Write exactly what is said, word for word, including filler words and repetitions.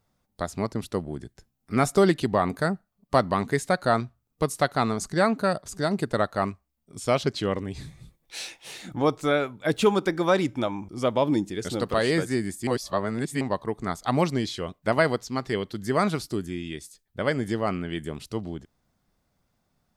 Посмотрим, что будет. На столике банка, под банкой стакан. Под стаканом склянка, в склянке таракан. Саша черный. Вот э, о чем это говорит нам? Забавно, интересно. Что поэзия действительно вокруг нас. А можно еще? Давай вот смотри, вот тут диван же в студии есть. Давай на диван наведем, что будет?